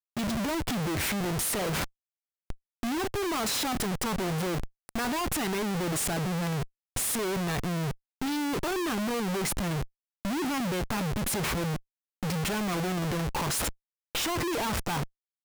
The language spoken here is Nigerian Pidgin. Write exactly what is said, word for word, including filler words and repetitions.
if the donkey dey feel himself, e open mouth shout on top of it. Na that time everybody sabi him say na him. The owner no waste time, give am better beating for the drama wey e don cause. Shortly after,